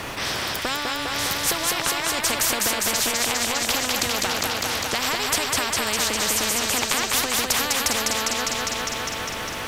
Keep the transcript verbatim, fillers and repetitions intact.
So why are the ticks so bad this year, and what can we do about it? The heavy tick population this season can actually be tied to the